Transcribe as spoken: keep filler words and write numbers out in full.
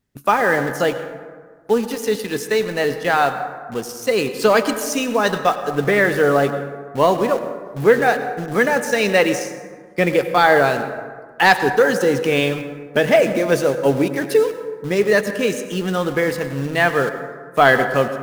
fire him. It's like, well, he just issued a statement that his job was safe. So I could see why the the Bears are like, well, we don't, we're not, we're not saying that he's gonna get fired on after Thursday's game, but hey, give us a, a week or two. Maybe that's the case, even though the Bears have never fired a coach